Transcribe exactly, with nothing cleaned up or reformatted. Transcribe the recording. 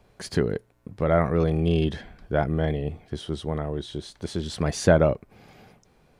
to it, but I don't really need that many. This was when I was just, this is just my setup.